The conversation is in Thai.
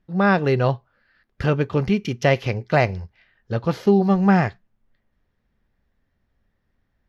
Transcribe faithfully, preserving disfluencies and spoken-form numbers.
มากเลยเนาะเธอเป็นคนที่จิตใจแข็งแกร่งแล้วก็สู้มาก